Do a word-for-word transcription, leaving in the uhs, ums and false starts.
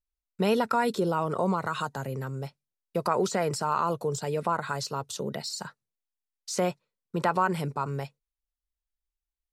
Meillä kaikilla on oma rahatarinamme, joka usein saa alkunsa jo varhaislapsuudessa. Se, mitä vanhempamme